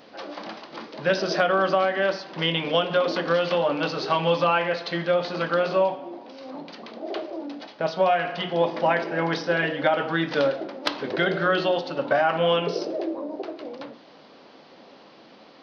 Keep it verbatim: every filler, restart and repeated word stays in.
This is heterozygous, meaning one dose of Grizzle, and this is homozygous, two doses of Grizzle. That's why people with flights, they always say you got to breed the, the good Grizzles to the bad ones.